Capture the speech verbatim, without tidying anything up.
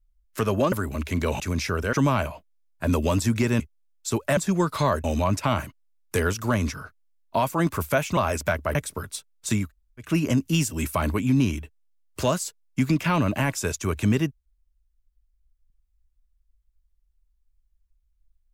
For the one everyone can go to ensure their mile, and the ones who get in, so everyone who work hard home on time. There's Grainger, offering professional eyes backed by experts, so you quickly and easily find what you need. Plus, you can count on access to a committed